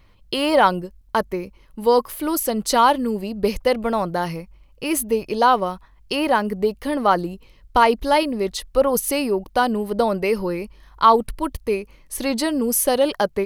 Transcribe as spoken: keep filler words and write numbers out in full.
ਇਹ ਰੰਗ ਅਤੇ ਵਰਕਫਲੋਅ ਸੰਚਾਰ ਨੂੰ ਵੀ ਬਿਹਤਰ ਬਣਾਉਂਦਾ ਹੈ, ਇਸ ਦੇ ਇਲਾਵਾ ਇਹ ਰੰਗ ਦੇਖਣ ਵਾਲੀ ਪਾਈਪਲਾਈਨ ਵਿੱਚ ਭਰੋਸੇਯੋਗਤਾ ਨੂੰ ਵਧਾਉਂਦੇ ਹੋਏ ਆਉਟਪੁੱਟ ਤੇ ਸ੍ਰਿਜਣ ਨੂੰ ਸਰਲ ਅਤੇ